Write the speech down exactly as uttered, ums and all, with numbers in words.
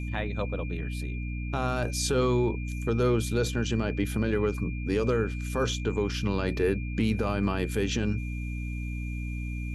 how you hope it'll be received? Uh, so for those listeners who might be familiar with the other first devotional I did, Be Thou My Vision,